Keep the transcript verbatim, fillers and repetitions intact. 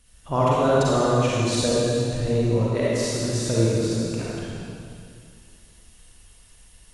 After that time she was sent to pay more debts to his favours in the capital.